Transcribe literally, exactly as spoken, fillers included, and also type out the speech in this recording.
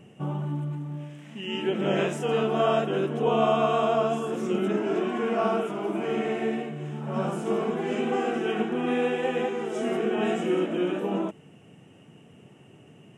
Il restera de toi ce que tu as sauvé, à sauver le sur les yeux de ton